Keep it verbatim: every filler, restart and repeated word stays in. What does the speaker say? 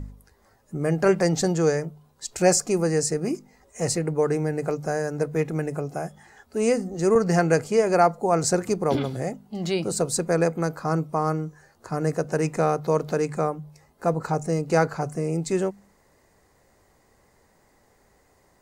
Mental tension जो है, stress की वजह से भी एसिड बॉडी में निकलता है, अंदर पेट में निकलता है। तो ये ज़रूर ध्यान रखिए, अगर आपको अल्सर की प्रॉब्लम है तो सबसे पहले अपना खान पान, खाने का तरीका, तौर तरीका, कब खाते हैं, क्या खाते हैं, इन चीज़ों